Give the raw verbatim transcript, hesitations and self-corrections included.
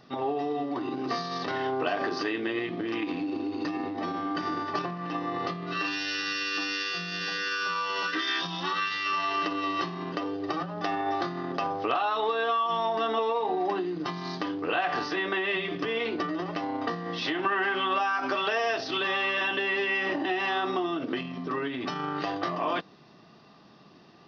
Mowings, black as they may be. Fly away all them mowings, black as they may be, shimmering like a Leslie and a Hammond B three. Oh,